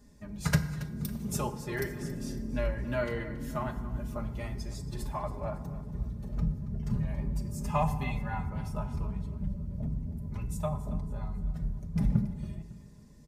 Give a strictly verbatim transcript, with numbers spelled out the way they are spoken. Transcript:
I'm just, it's all serious. It's no, no fun, no fun and games. It's just hard work. You know, it's, it's tough being around most life stories. It's tough. Um,